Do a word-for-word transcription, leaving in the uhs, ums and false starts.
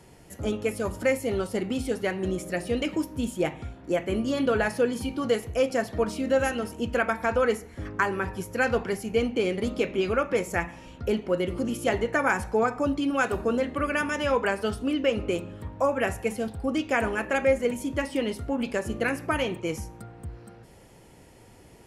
en que se ofrecen los servicios de administración de justicia y atendiendo las solicitudes hechas por ciudadanos y trabajadores al magistrado presidente Enrique Priego Oropeza, el Poder Judicial de Tabasco ha continuado con el programa de obras dos mil veinte, obras que se adjudicaron a través de licitaciones públicas y transparentes.